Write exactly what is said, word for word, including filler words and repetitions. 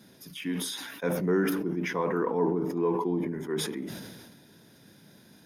Institutes have merged with each other or with the local university.